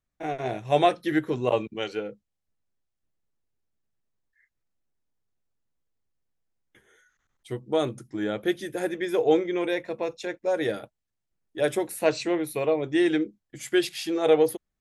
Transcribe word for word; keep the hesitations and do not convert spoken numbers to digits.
Ha, hamak gibi kullanmaca. Çok mantıklı ya. Peki hadi bizi on gün oraya kapatacaklar ya. Ya çok saçma bir soru ama diyelim üç beş kişinin arabası